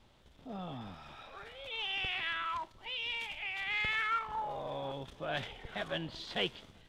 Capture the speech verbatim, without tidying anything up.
Oh, for heaven's sake,